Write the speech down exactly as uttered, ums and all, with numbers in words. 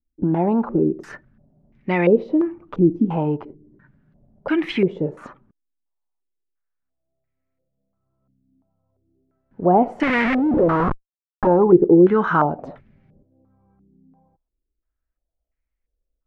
Mering quotes. Narration, Katie Haig. Confucius. Wheresoever you go, go with all your heart.